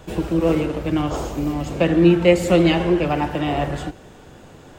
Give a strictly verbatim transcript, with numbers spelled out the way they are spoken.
El futuro yo creo que nos, nos permite soñar con que van a tener resultados.